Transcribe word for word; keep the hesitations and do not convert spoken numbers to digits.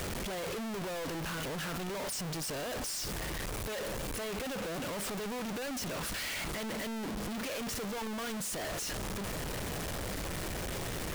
player in the world in paddle having lots of desserts, but they're going to burn it off or they've already burnt it off. And, and you get into the wrong mindset.